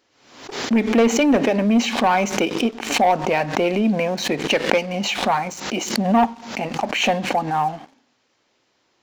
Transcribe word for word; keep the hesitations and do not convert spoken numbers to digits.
Replacing the Vietnamese rice they eat for their daily meals with Japanese rice is not an option for now.